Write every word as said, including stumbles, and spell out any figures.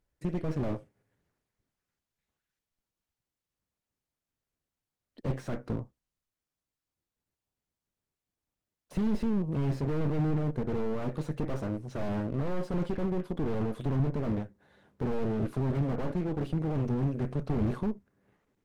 Sí, pico ese lado. Exacto. Sí, sí, eh, se puede ver libremente, pero hay cosas que pasan. O sea, no eso no es que cambie el futuro, el futuro realmente cambia. Pero el fútbol acuático, por ejemplo, cuando él después tuvo un hijo,